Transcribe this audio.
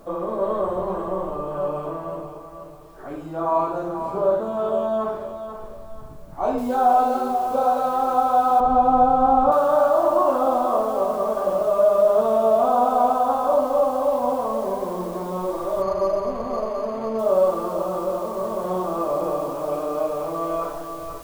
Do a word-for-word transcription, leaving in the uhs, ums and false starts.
حي على الفلاح حي على الفلاح